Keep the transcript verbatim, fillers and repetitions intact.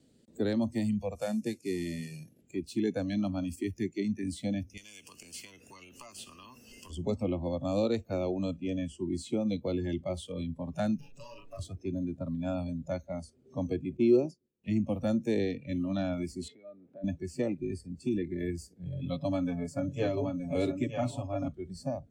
Creemos que es importante que, que Chile también nos manifieste qué intenciones tiene de potenciar cuál paso, ¿no? Por supuesto, los gobernadores, cada uno tiene su visión de cuál es el paso importante. Todos los pasos tienen determinadas ventajas competitivas. Es importante en una decisión tan especial que es en Chile, que es eh, lo toman desde Santiago, a ver qué pasos van a priorizar.